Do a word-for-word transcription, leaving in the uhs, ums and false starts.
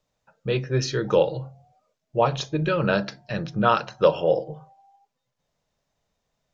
Make this your goal: watch the doughnut and not the hole.